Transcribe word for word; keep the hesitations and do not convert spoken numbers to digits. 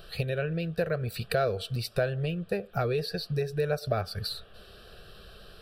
generalmente ramificados distalmente, a veces desde las bases.